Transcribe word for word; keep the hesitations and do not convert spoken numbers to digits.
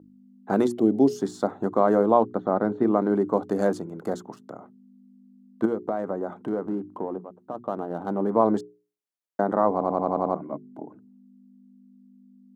Hän istui bussissa, joka ajoi Lauttasaaren sillan yli kohti Helsingin keskustaa. Työpäivä ja työviikko olivat takana ja hän oli valmis rauhan loppuun.